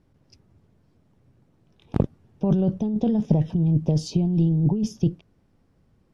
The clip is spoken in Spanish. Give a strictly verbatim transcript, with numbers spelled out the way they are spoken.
Por lo tanto, la fragmentación lingüística